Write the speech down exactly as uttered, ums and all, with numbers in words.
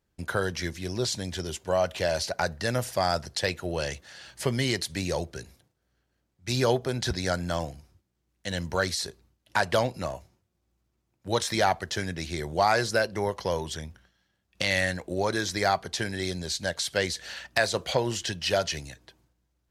Encourage you, if you're listening to this broadcast, identify the takeaway. For me, it's be open. Be open to the unknown and embrace it. I don't know. What's the opportunity here? Why is that door closing? And what is the opportunity in this next space, as opposed to judging it?